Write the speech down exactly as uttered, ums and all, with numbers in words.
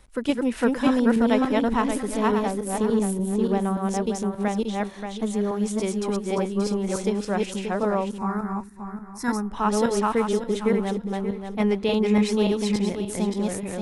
Forgive me for coming, but I couldn't pass the day without seeing you. He went on speaking French, as he always did, to avoid using the stiff Russian plural form, so impossibly frigid between them, and the Dane and their names alternately singular.